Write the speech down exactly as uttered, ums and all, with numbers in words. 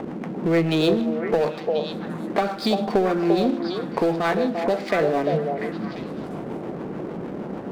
Renee bought takikomi gohan for Fallon.